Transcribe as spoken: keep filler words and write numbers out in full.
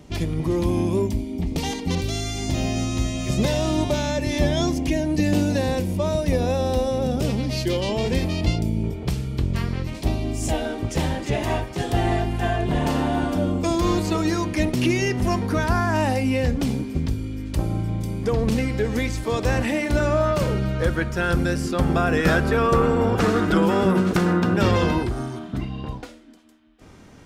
Can grow, 'cause nobody else can do that for you, shorty. Sometimes you have to laugh out loud. Oh, so you can keep from crying. Don't need to reach for that halo every time there's somebody at your door. No.